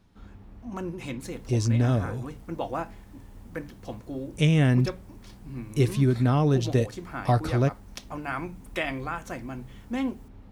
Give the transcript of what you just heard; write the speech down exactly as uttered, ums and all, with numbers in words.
มันเห็นเศษผมในอาหารเว้ยมันบอกว่าเป็นผมกู and if you acknowledge that our collect เอาน้ำแกงราดใส่มันแม่ง